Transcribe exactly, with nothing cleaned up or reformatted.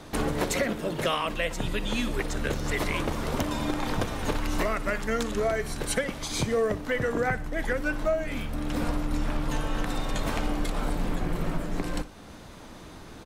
The Temple Guard let even you into the city. Slap at Noonblide's teats, you're a bigger rat picker than me!